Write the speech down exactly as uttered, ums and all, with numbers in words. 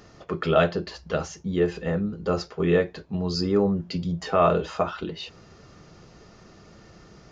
Begleitet das I F M das Projekt Museum Digital fachlich.